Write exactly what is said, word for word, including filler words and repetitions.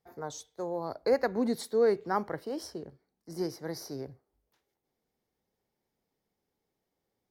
что это будет стоить нам профессии здесь, в России.